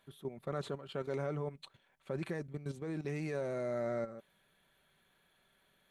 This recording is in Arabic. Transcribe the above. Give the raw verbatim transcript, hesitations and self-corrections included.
رسوم، فانا شم- شغالها لهم. فدي كانت بالنسبه لي اللي هي